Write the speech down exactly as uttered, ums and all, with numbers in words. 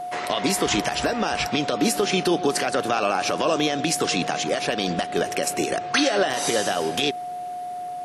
A biztosítás nem más, mint a biztosító kockázatvállalása valamilyen biztosítási esemény bekövetkeztére. Ilyen lehet például gép